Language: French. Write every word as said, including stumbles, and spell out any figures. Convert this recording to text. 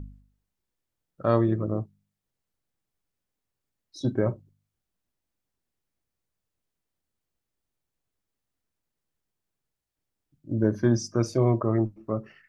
Ah oui, voilà. Super. Ben, félicitations encore une fois.